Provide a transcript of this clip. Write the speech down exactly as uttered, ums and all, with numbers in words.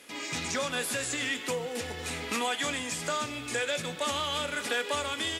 Yo necesito, no hay un instante de tu parte para mí.